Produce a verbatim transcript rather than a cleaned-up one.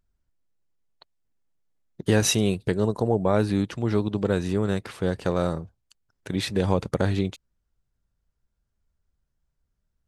E assim, pegando como base o último jogo do Brasil, né, que foi aquela triste derrota para a Argentina.